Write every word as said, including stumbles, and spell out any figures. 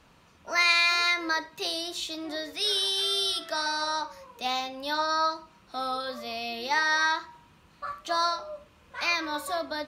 Lamentations of Ezekiel, Daniel, Hosea, Joel, Amos, Obadiah.